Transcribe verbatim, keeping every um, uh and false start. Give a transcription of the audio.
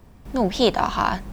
หนูผิดเหรอคะ